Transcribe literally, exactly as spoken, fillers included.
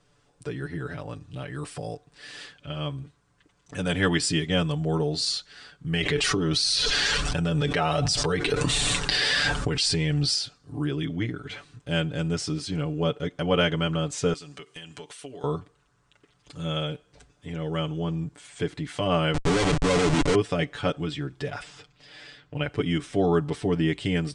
that you're here, Helen. Not your fault. Um, and then here we see again the mortals make a truce, and then the gods break it, which seems really weird. And and this is, you know, what what Agamemnon says in in book four. Uh, you know, around one fifty-five. Beloved brother, the oath I cut was your death. When I put you forward before the Achaeans